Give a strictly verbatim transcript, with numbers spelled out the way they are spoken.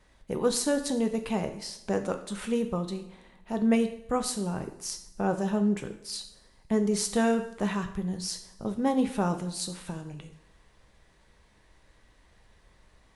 It was certainly the case that Doctor Fleabody had made proselytes by the hundreds and disturbed the happiness of many fathers of family.